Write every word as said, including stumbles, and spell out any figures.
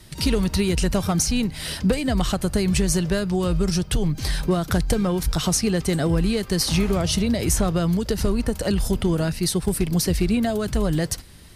كيلومترية ثلاثة وخمسين بين محطتي مجاز الباب وبرج التوم. وقد تم وفق حصيلة أولية تسجيل عشرين إصابة متفاوتة الخطورة في صفوف المسافرين، وتولت